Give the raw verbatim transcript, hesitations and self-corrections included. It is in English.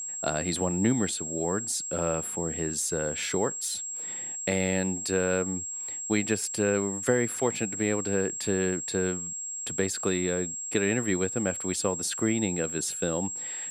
Uh, he's won numerous awards uh, for his uh, shorts, and um, we just uh, were very fortunate to be able to to to to basically uh, get an interview with him after we saw the screening of his film.